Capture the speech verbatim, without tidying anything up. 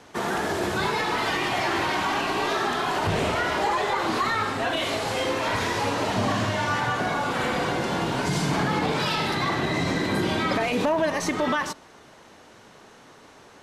Kaibaw na kasi pumasok.